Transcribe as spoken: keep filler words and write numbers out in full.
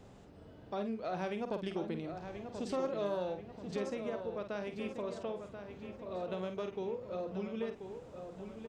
Having a public opinion. So sir, जैसे कि आपको पता है कि फर्स्ट ऑफ नवंबर को बुलबुले